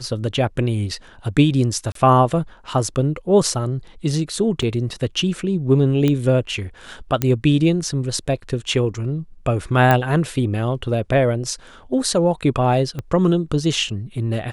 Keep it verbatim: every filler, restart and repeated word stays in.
of the Japanese, obedience to father, husband, or son is exalted into the chiefly womanly virtue, but the obedience and respect of children, both male and female, to their parents also occupies a prominent position in their